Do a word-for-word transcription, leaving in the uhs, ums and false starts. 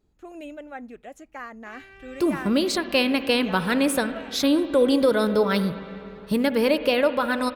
พรุ่งนี้มันวันหยุดราชการนะतू हमेशा कंहिं न कंहिं बहाने सां शयूं टोड़ींदो रहंदो आहीं हिन भेरे कहिड़ो बहानो